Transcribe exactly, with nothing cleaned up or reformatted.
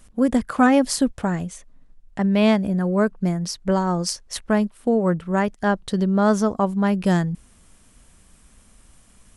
With a cry of surprise, a man in a workman's blouse sprang forward right up to the muzzle of my gun.